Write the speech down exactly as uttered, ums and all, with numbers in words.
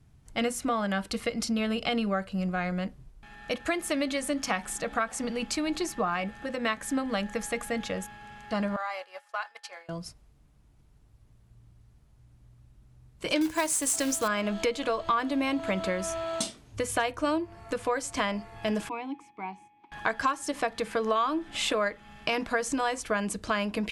and is small enough to fit into nearly any working environment. It prints images and text approximately two inches wide with a maximum length of six inches on a variety of flat materials. The Impress Systems line of digital on-demand printers, the Cyclone, the Force ten, and the Foil Express, are cost-effective for long, short, and personalized runs applying computer